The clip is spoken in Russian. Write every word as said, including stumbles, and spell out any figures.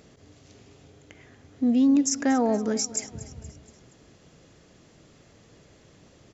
винницкая область